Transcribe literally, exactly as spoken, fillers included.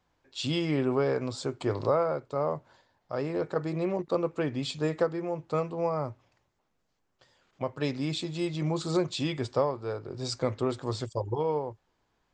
tiro, é não sei o que lá e tal. Aí eu acabei nem montando a playlist, daí acabei montando uma, uma playlist de, de músicas antigas, tal, da- da- desses cantores que você falou.